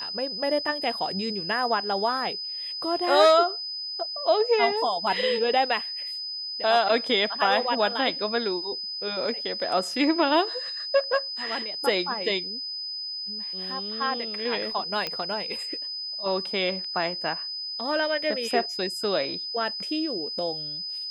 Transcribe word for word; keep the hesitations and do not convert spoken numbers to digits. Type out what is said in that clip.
ไม่ไม่ได้ตั้งใจขอยืนอยู่หน้าวัดแล้วไหว้ก็เอได้อ โอเคเราขอวัดนี้ด้วยได้ไหมเดี๋ยเอวเราอไปโอเคมาไปให้ว่าวัดวัดอะไรไหนก็ไม่รู้ เออโอเค ไปเอาชื่อมา แต่วันเนี้ยต้อเจ๋งงไปเจ๋งอืถ้าพลาดเด็ดมโอขาดขอเคหน่อยขอหน่อย โอเค ไปจ้ะ อ๋อแล้วมันจะมีแซ่บๆสวยวัดที่อยู่ตรง